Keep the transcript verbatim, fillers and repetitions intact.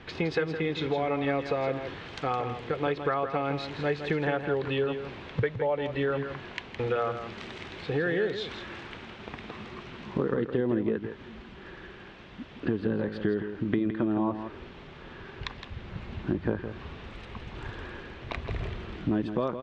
sixteen, seventeen inches wide on the outside. Um, got nice brow tines, nice two and a half year old deer, big bodied deer. And uh, so here he is. Hold it right there. I'm going to get, there's that extra beam coming off. Okay. Nice spot.